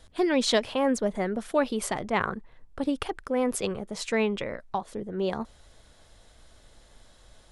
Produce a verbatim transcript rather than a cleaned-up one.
Henry shook hands with him before he sat down, but he kept glancing at the stranger all through the meal.